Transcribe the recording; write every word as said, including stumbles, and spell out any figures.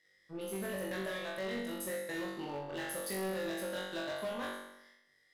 A mis hijos les encanta ver la tele, entonces tenemos como las opciones de las otras plataformas.